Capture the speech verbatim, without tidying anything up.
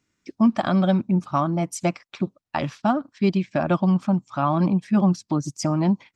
unter anderem im Frauennetzwerk Club Alpha für die Förderung von Frauen in Führungspositionen